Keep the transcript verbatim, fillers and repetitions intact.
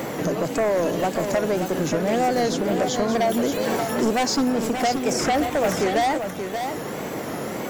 Costó, va a costar veinte millones de dólares, es una inversión grande y va a significar que Salta va a quedar